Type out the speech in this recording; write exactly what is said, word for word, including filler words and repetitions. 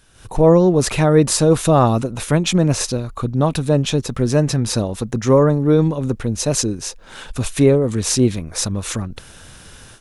The quarrel was carried so far that the French minister could not venture to present himself at the drawing-room of the princesses, for fear of receiving some affront.